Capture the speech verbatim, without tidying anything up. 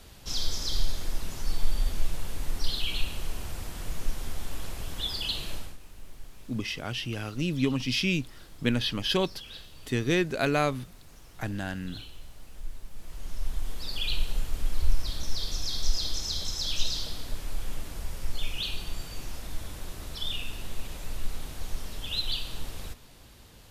ובשעה שיעריב יום השישי בין השמשות, תרד עליו ענן.